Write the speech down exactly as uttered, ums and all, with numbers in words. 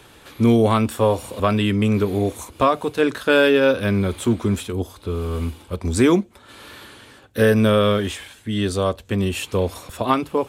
No einfach wann die Mingde och Parkhotel kräie en zukünftig auch das Museum. Und äh, ich, wie gesagt, bin ich doch verantwortlich